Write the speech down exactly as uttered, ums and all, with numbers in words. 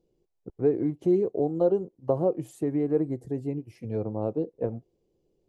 ve ülkeyi onların daha üst seviyelere getireceğini düşünüyorum abi. Yani